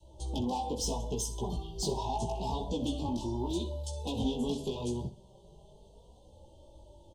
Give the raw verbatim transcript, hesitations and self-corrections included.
and lack of self-discipline. So help them become great at handling failure.